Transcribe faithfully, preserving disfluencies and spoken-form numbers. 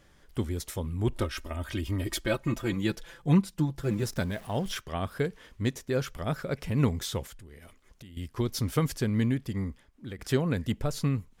Du wirst von muttersprachlichen Experten trainiert und du trainierst deine Aussprache mit der Spracherkennungssoftware. Die kurzen fünfzehnminütigen Lektionen, die passen